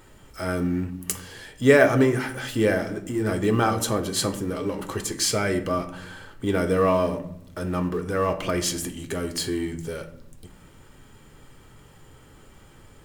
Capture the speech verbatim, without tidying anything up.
Um, yeah, I mean, yeah, you know, the amount of times it's something that a lot of critics say, but, you know, there are a number, there are places that you go to that